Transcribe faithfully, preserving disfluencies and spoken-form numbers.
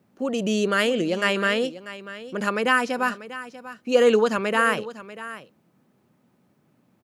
พูดดีๆไหมหรือยังไงไหมมันทำไม่ได้ใช่ป่ะพี่จะได้รู้ว่าทำไม่ได้